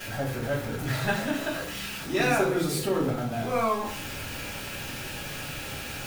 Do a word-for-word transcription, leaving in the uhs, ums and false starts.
Hyper, hyper. Yeah. There's a story behind that. Well,